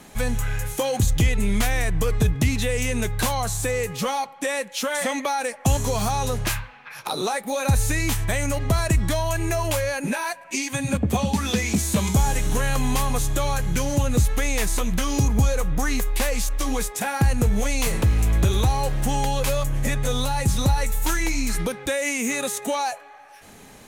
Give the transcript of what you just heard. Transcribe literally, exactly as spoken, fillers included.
Folks getting mad, but the D J in the car said drop that track. Somebody uncle holler, I like what I see. Ain't nobody going nowhere, not even the police. Somebody grandmama start doing a spin. Some dude with a briefcase threw his tie in the wind. The law pulled up, hit the lights like freeze, but they hit a squat.